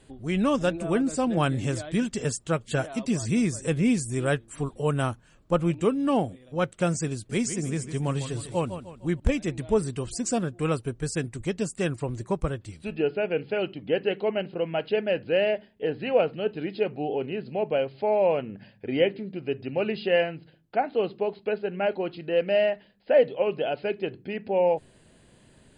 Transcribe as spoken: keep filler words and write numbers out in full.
We know that when someone has built a structure, it is his and he is the rightful owner. But we don't know what council is basing these demolitions on. We paid a deposit of six hundred dollars per person to get a stand from the cooperative. Studio seven failed to get a comment from Machemedze as he was not reachable on his mobile phone. Reacting to the demolitions, council spokesperson Michael Chideme said all the affected people